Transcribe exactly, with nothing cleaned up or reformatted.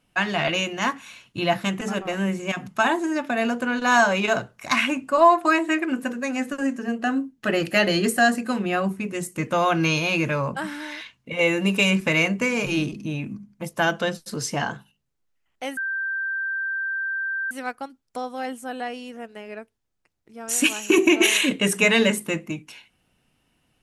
en la arena y la gente Ajá. sorprendiendo decía, párase para el otro lado. Y yo, ay, ¿cómo puede ser que nos traten en esta situación tan precaria? Yo estaba así con mi outfit este todo negro, Ajá. eh, única y diferente y, y estaba toda ensuciada. Encima con todo el sol ahí de negro. Ya me Sí, imagino. es que era el estético.